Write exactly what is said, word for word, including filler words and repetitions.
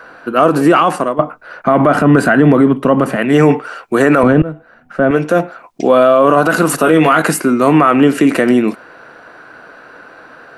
الارض دي عفره بقى، هقعد بقى اخمس عليهم واجيب التراب في عينيهم وهنا وهنا، فاهم انت؟ واروح داخل في طريق معاكس للي هم عاملين فيه الكمين.